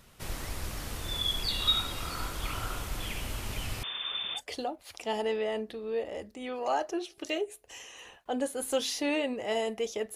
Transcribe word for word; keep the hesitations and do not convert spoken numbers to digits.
Es klopft gerade, während du äh, die Worte sprichst. Und es ist so schön, äh, dich jetzt